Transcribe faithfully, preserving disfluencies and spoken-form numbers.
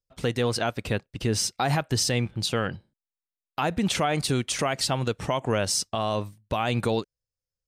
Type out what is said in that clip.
play devil's advocate because I have the same concern. I've been trying to track some of the progress of buying gold.